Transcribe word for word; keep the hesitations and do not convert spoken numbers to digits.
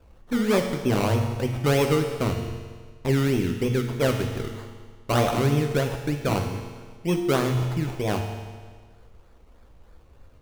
Recognize a smaller sun and leave the services by only rest begun with round two thousand.